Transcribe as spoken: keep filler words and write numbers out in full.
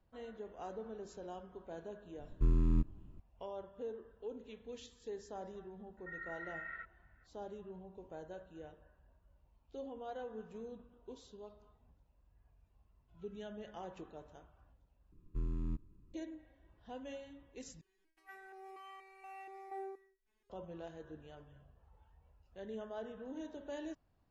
ने जब आदम अलैहिस्सलाम को पैदा किया और फिर उनकी पुश्त से सारी रूहों को निकाला, सारी रूहों को पैदा किया, तो हमारा वजूद उस वक्त दुनिया में आ चुका था। लेकिन हमें इस मौका मिला है दुनिया में, यानी हमारी रूहें तो पहले